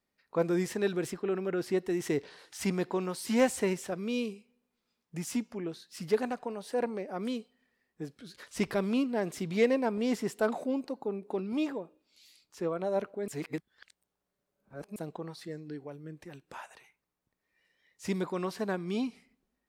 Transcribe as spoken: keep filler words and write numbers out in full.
Cuando dice en el versículo número siete, dice, si me conocieseis a mí, discípulos, si llegan a conocerme a mí, si caminan, si vienen a mí, si están junto con, conmigo, se van a dar cuenta que están conociendo igualmente al Padre. Si me conocen a mí,